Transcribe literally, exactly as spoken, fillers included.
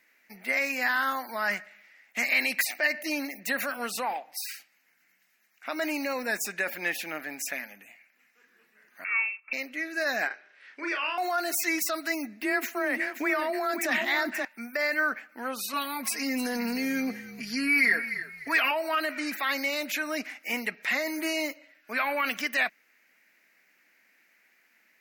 day out, like, and expecting different results. How many know that's the definition of insanity? I can't do that. We all want to see something different. We all want to have better results in the new year. We all want to be financially independent. We all want to get that